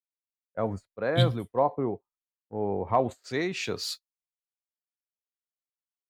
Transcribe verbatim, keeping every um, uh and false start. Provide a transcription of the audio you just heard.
Elvis Presley, o próprio o Raul Seixas.